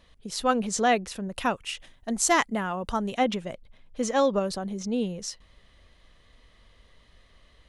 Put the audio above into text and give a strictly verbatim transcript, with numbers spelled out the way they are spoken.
He swung his legs from the couch, and sat now upon the edge of it, his elbows on his knees.